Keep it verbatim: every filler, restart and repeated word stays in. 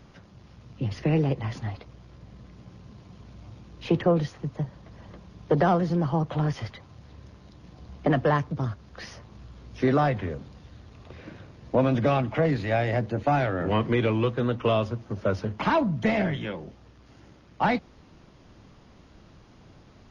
Yes, very late last night. She told us that the, the doll is in the hall closet. In a black box. She lied to you. Woman's gone crazy. I had to fire her. Want me to look in the closet, Professor? How dare you? I...